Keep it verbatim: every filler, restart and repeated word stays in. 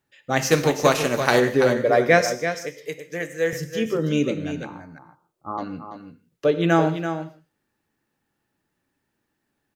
My simple, My simple question of how you're doing, how but doing, I guess, I guess it, it, there's, there's a deeper there's a meaning, deeper meaning than that. Um, um, but you know, but, you know,